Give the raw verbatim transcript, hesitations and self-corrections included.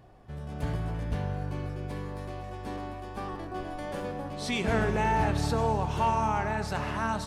See her laugh so hard as the house